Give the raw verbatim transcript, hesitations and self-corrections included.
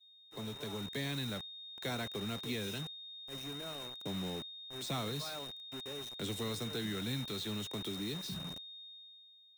cuando te golpean en la cara con una piedra, como sabes, eso fue bastante violento hace unos cuantos días.